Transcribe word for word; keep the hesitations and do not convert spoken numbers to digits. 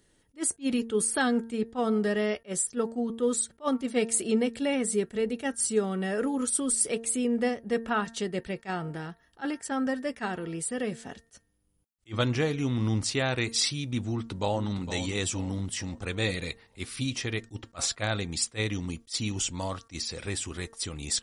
De Spiritus Sancti pondere est locutus pontifex in ecclesiae predicatione rursus ex inde de pace deprecanda. Alexander de Carolis refert. Evangelium nuntiare sibi vult bonum de Iesu nuntium prevere, efficere ut Paschale mysterium ipsius mortis resurrectionis